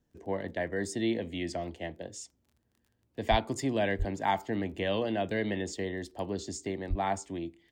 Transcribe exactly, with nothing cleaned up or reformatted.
support a diversity of views on campus. The faculty letter comes after McGill and other administrators published a statement last week